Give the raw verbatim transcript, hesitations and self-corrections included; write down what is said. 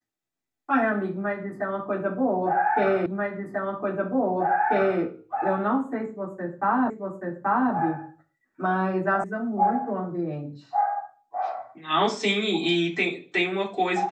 Ai, amigo, mas isso é uma coisa boa, porque, mas isso é uma coisa boa, porque eu não sei se você sabe, se você sabe, mas ajuda muito o ambiente. Não, sim, e tem, tem uma coisa